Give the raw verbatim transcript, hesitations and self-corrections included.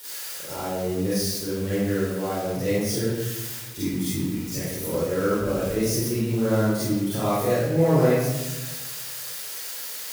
I missed the remainder of Ryland's answer due to the technical error, but basically he went on to talk at more length